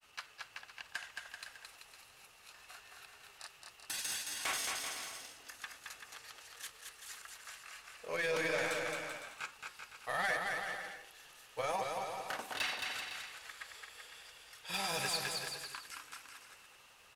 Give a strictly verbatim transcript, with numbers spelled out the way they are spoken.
Oh yeah, look at that. All right. Well, ah, this is